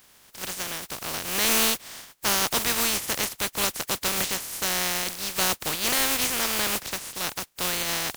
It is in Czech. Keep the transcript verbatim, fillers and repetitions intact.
Tvrzené to ale není. Objevují se i spekulace o tom, že se dívá po jiném významném křesle a to je